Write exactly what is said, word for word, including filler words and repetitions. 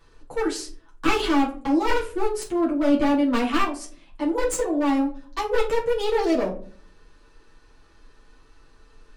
Of course, I have a lot of fruit stored away down in my house, and once in a while I wake up and eat a little.